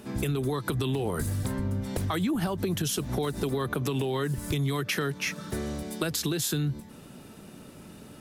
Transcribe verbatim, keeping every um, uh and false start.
in the work of the Lord. Are you helping to support the work of the Lord in your church? Let's listen